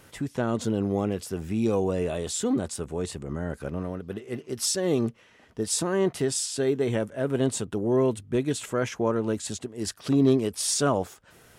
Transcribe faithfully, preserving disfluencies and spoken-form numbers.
two thousand one, it's the V O A. I assume that's the Voice of America. I don't know, but it, it's saying that scientists say they have evidence that the world's biggest freshwater lake system is cleaning itself.